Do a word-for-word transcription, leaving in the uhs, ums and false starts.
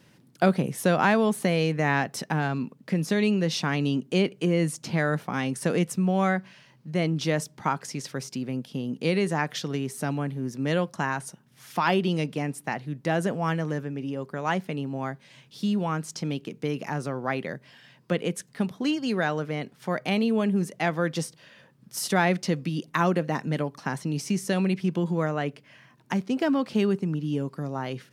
Okay, so I will say that um, concerning The Shining, it is terrifying. So it's more than just proxies for Stephen King. It is actually someone who's middle class fighting against that, who doesn't want to live a mediocre life anymore. He wants to make it big as a writer. But it's completely relevant for anyone who's ever just strived to be out of that middle class. And you see so many people who are like, I think I'm okay with a mediocre life.